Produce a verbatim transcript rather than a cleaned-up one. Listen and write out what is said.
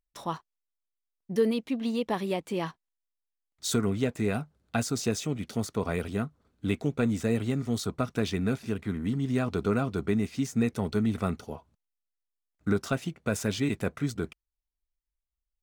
trois. Données publiées par I A T A. Selon I A T A, Association du transport aérien, les compagnies aériennes vont se partager neuf virgule huit milliards de dollars de bénéfices nets en deux mille vingt-trois. Le trafic passager est à plus de